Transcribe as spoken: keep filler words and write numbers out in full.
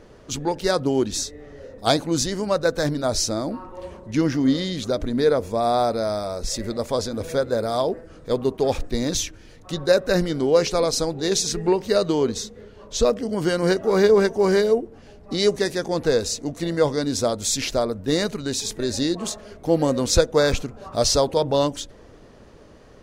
os bloqueadores. Há inclusive uma determinação de um juiz da primeira vara civil da Fazenda Federal, é o doutor Hortêncio, que determinou a instalação desses bloqueadores. Só que o governo recorreu, recorreu, e o que é que acontece? O crime organizado se instala dentro desses presídios, comandam sequestro, assalto a bancos.